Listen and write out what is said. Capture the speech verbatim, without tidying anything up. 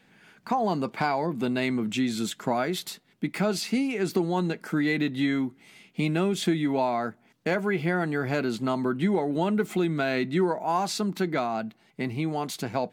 Call on the power of the name of Jesus Christ. Because He is the one that created you, He knows who you are. Every hair on your head is numbered. You are wonderfully made. You are awesome to God, and He wants to help